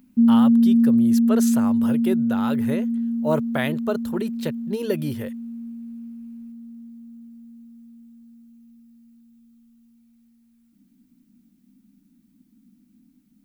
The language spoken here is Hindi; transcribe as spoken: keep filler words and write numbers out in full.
आपकी कमीज पर सांभर के दाग हैं और पैंट पर थोड़ी चटनी लगी है।